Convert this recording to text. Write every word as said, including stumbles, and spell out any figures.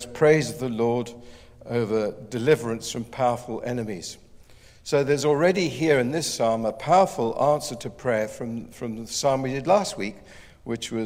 praise the Lord over deliverance from powerful enemies. So there's already here in this psalm a powerful answer to prayer from, from the psalm we did last week, which was